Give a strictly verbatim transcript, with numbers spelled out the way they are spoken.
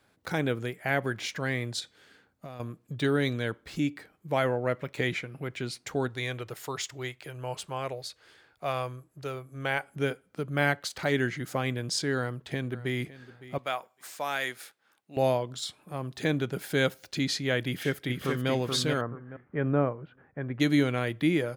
kind of the average strains um, during their peak viral replication, which is toward the end of the first week in most models. Um, the, ma- the the max titers you find in serum tend to be, tend to be about five logs, um, ten to the fifth T C I D fifty per mil of serum in those. And to give you an idea,